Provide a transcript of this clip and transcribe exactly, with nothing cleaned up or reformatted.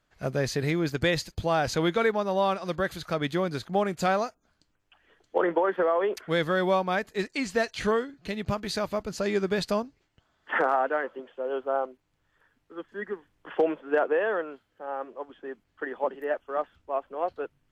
Uh, they said he was the best player. So we've got him on the line on the Breakfast Club. He joins us. Good morning, Taylor. Morning, boys. How are we? We're very well, mate. Is, is that true? Can you pump yourself up and say you're the best on? Uh, I don't think so. There's um, there's a few good performances out there, and um, obviously a pretty hot hit out for us last night. But